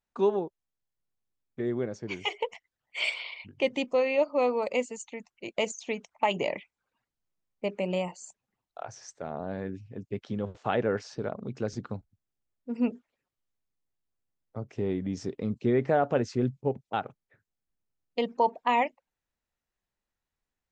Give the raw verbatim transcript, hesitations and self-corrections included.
¿Cómo? Qué buena serie. ¿Qué tipo de videojuego es Street, Fi- Street Fighter de peleas? Ah, ese está el, el Tekken Fighters, era muy clásico. Ok, dice, ¿en qué década apareció el pop art? El pop art,